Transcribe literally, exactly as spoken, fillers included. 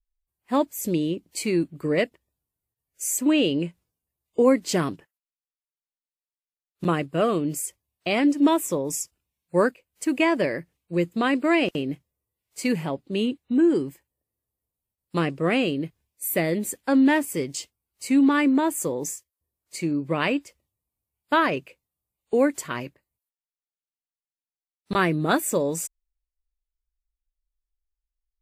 helps me to grip, swing, or jump. My bones and muscles work together with my brain to help me move. My brain sends a message to my muscles to write, bike, or type. My muscles